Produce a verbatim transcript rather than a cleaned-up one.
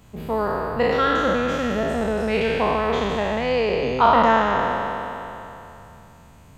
for the contributions that some major corporations have made up and down